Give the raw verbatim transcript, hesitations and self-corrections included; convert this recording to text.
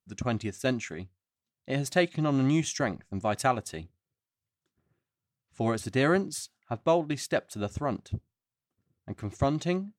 the twentieth century, it has taken on a new strength and vitality. For its adherents have boldly stepped to the front, and confronting